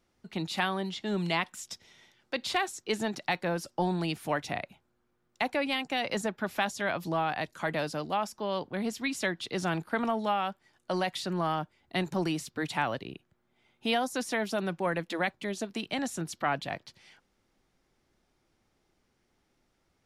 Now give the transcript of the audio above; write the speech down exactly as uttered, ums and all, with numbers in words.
Who can challenge whom next? But chess isn't Echo's only forte. Echo Yanka is a professor of law at Cardozo Law School, where his research is on criminal law, election law, and police brutality. He also serves on the board of directors of the Innocence Project,